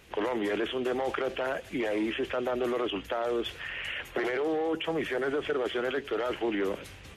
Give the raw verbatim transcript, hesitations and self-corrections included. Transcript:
Colombia, él es un demócrata y ahí se están dando los resultados. Primero hubo ocho misiones de observación electoral, Julio.